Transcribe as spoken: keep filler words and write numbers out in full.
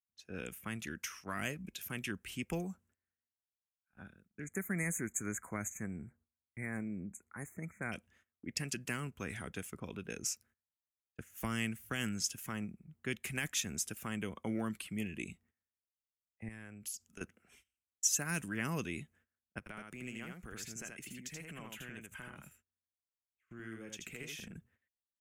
to find your tribe, to find your people? Uh, there's different answers to this question, and I think that we tend to downplay how difficult it is to find friends, to find good connections, to find a, a warm community. And the sad reality about being a young person is that if you take an alternative path through education,